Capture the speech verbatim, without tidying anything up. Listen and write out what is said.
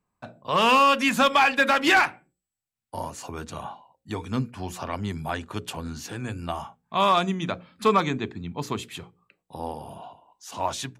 어디서 말대답이야? 아, 사회자, 여기는 두 사람이 마이크 전세 냈나? 아, 아닙니다. 전학연 대표님, 어서 오십시오. 어, 사십